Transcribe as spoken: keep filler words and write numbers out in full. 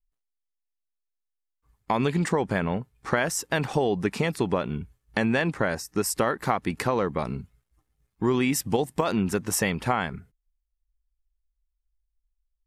On the control panel, press and hold the Cancel button, and then press the Start Copy Color button. Release both buttons at the same time.